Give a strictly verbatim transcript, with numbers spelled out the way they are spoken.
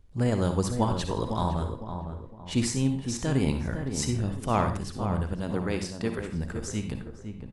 Layla was watchful of Alma. She seemed studying her to see how far this woman of another race differed from the Kosekin.